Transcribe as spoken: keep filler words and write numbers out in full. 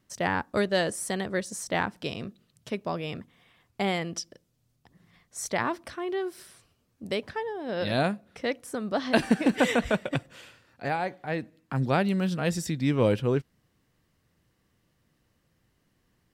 staff or the Senate versus staff game, kickball game, and staff kind of they kind of yeah? kicked some butt. I I I'm glad you mentioned I C C Devo. I totally